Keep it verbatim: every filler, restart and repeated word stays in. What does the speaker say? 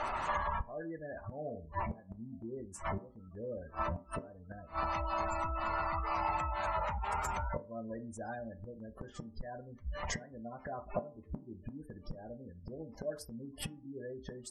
Partying at home at New Digs, looking good on Friday night. Over on Ladies Island, Hilton Christian Academy trying to knock off undefeated Buford Academy, and Dylan Clark's the new Q B at H H